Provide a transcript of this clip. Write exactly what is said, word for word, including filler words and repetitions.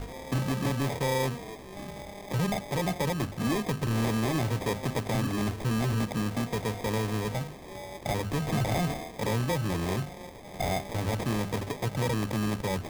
Ale to znamená rozhodneme a začneme otvorení komunikácie.